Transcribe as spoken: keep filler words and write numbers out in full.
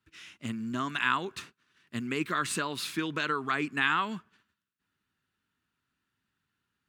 and numb out and make ourselves feel better right now,